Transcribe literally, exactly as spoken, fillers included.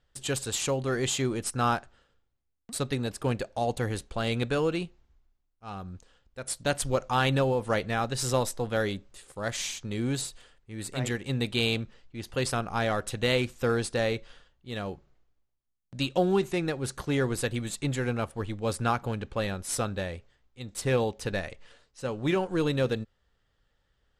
it's just a shoulder issue. It's not something that's going to alter his playing ability. Um, that's that's what I know of right now. This is all still very fresh news. He was right. injured in the game. He was placed on I R today, Thursday. You know, the only thing that was clear was that he was injured enough where he was not going to play on Sunday until today. So we don't really know the